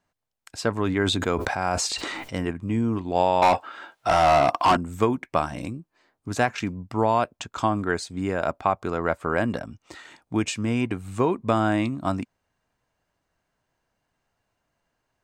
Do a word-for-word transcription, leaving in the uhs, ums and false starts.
several years ago passed a new law uh, on vote buying. It was actually brought to Congress via a popular referendum, which made vote buying on the